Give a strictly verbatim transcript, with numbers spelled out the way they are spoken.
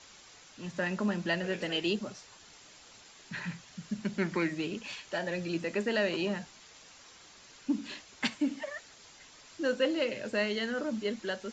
Estaban como en planes de tener hijos. Pues sí, tan tranquilita que se la veía. No se le, o sea, ella no rompía el plato